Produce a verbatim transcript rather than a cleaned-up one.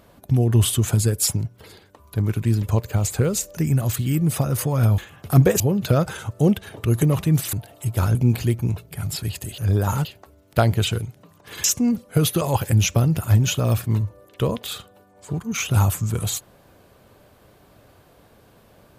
Modus zu versetzen, damit du diesen Podcast hörst. Lade ihn auf jeden Fall vorher am besten runter und drücke noch den F- egal klicken, ganz wichtig. Lade. Dankeschön. Am besten hörst du auch entspannt einschlafen dort, wo du schlafen wirst.